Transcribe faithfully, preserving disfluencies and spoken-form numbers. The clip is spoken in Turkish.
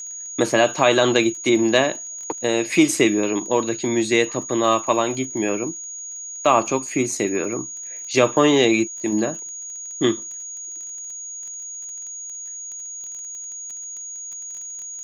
Mesela Tayland'a gittiğimde e, fil seviyorum. Oradaki müzeye, tapınağa falan gitmiyorum. Daha çok fil seviyorum. Japonya'ya gittiğimde hı,